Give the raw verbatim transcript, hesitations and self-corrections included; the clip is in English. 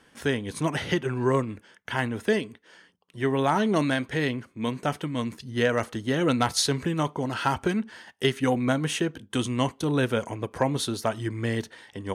thing. It's not a hit and run kind of thing. You're relying on them paying month after month, year after year, and that's simply not going to happen if your membership does not deliver on the promises that you made in your